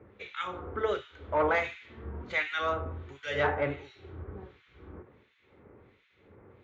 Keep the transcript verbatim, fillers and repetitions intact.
diupload oleh channel Budaya N U.